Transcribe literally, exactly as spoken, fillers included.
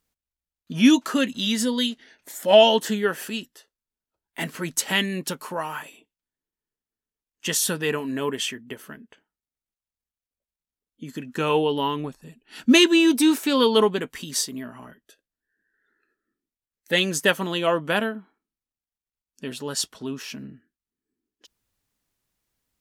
You could easily fall to your feet and pretend to cry just so they don't notice you're different. You could go along with it. Maybe you do feel a little bit of peace in your heart. Things definitely are better. There's less pollution.